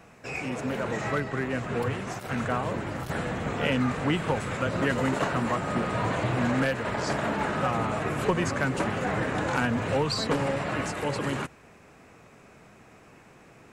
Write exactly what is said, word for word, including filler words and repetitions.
He's made up of very brilliant boys and girls, and we hope that we are going to come back with medals uh, for this country, and also it's also going to